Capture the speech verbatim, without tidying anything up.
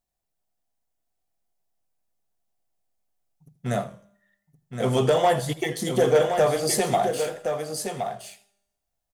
Não. Eu vou Não. dar uma dica aqui Eu que vou dar agora que uma talvez dica você aqui que mate. agora que talvez você mate.